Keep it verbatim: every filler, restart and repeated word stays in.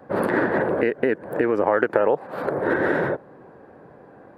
It, it, it was hard to pedal.